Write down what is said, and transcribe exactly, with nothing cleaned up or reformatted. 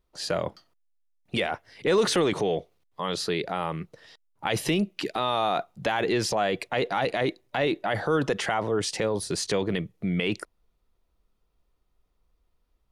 So, yeah, it looks really cool, honestly. Um, I think uh, that is like I I I I heard that Traveler's Tales is still going to make